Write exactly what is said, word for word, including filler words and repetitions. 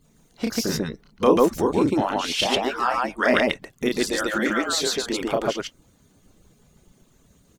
Hickson, both working on Shanghai Red. Is their favorite series being published?